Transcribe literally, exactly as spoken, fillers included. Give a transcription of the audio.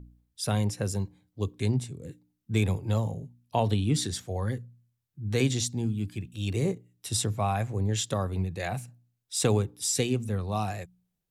Science hasn't looked into it. They don't know all the uses for it. They just knew you could eat it to survive when you're starving to death. So it saved their life.